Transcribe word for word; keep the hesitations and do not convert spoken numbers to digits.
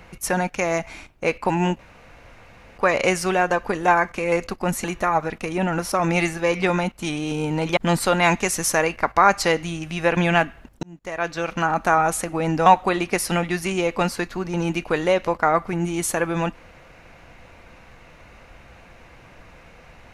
che è comunque esula da quella che è tu consigliata, perché io non lo so, mi risveglio, metti negli non so neanche se sarei capace di vivermi una intera giornata seguendo no, quelli che sono gli usi e consuetudini di quell'epoca, quindi sarebbe molto